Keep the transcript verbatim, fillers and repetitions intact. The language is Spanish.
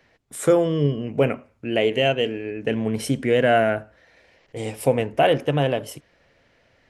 Fue un, bueno, la idea del, del municipio era eh, fomentar el tema de la bicicleta.